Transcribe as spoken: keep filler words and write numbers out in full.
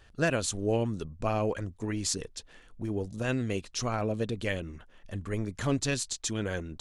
Let us warm the bow and grease it. We will then make trial of it again, and bring the contest to an end.